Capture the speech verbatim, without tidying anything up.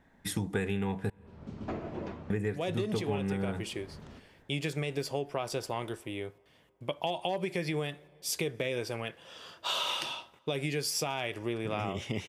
superino per vederti Why didn't you con... want to take off your shoes? You just made this whole process longer for you, but all, all because you went Skip Bayless and went like you just sighed really loud.